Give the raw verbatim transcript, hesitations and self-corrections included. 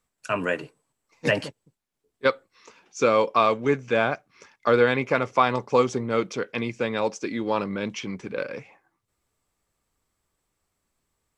I'm ready. Thank you. Yep. So uh, with that, are there any kind of final closing notes or anything else that you want to mention today?